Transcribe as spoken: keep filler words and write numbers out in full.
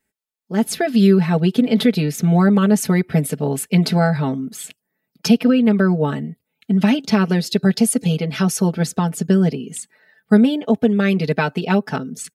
Let's review how we can introduce more Montessori principles into our homes. Takeaway number one, invite toddlers to participate in household responsibilities. Remain open-minded about the outcomes.